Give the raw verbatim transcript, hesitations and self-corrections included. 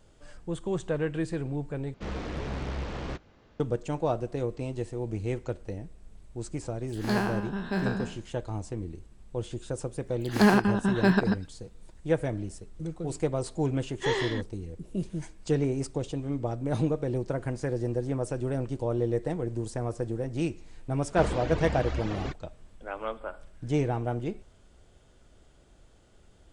उसको उस टेरिटरी से रिमूव करने की जो बच्चों को आदतें होती हैं जैसे वो बिहेव करते हैं उसकी सारी जिम्मेदारी उनको शिक्षा कहाँ से मिली, और शिक्षा सबसे पहले घर से या पेरेंट्स से या फैमिली से, उसके बाद स्कूल में शिक्षा शुरू होती है। चलिए इस क्वेश्चन पे मैं बाद में आऊँगा, पहले उत्तराखंड से राजेंद्र जी हमारे साथ जुड़े हैं, उनकी कॉल ले लेते हैं, बड़ी दूर से हमारे साथ जुड़े हैं। जी नमस्कार, स्वागत है कार्यक्रम में आपका। राम राम सर। जी राम राम जी।